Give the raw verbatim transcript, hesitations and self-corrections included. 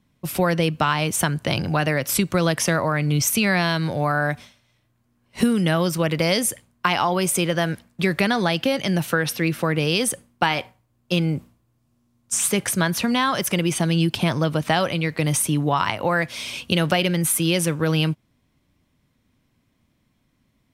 before they buy something, whether it's Super Elixir or a new serum or who knows what it is. I always say to them, you're going to like it in the first three, four days, but in six months from now, it's going to be something you can't live without, and you're going to see why. Or, you know, vitamin C is a really important